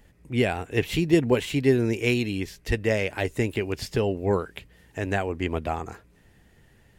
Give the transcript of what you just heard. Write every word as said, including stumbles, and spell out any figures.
Yeah, if she did what she did in the eighties today, I think it would still work, and that would be Madonna.